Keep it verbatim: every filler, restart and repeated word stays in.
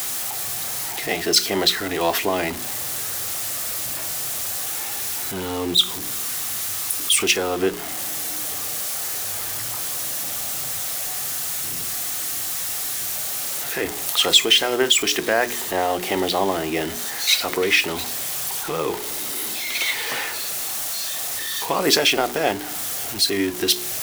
Okay, so this camera is currently offline. Um, let's switch out of it. Okay, so I switched out of it, switched it back. Now the camera's online again. It's operational. Hello. Quality's actually not bad. Let's see this